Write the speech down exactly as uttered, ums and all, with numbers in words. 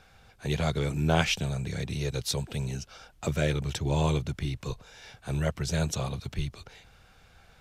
and you talk about national and the idea that something is available to all of the people and represents all of the people.